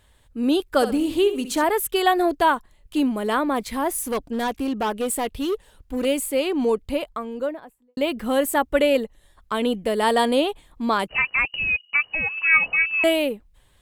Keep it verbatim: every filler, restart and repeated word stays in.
मी कधीही विचारच केला नव्हता की मला माझ्या स्वप्नातील बागेसाठी पुरेसे मोठे अंगण असलेले घर सापडेल आणि दलालाने माझ्या